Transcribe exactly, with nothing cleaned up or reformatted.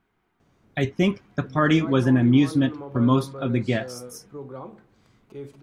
I think the party was an amusement for most of the guests.